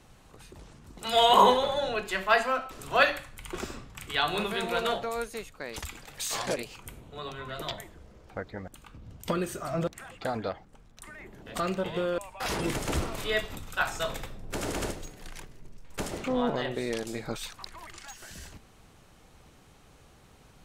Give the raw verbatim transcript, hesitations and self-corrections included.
Mă, ce faci, mă? Voi? I-am unu virgulă nouă. douăzeci cu aici. unu virgulă nouă. Fuck you, man. One is under. Under. Under the. E casă. One B in the house.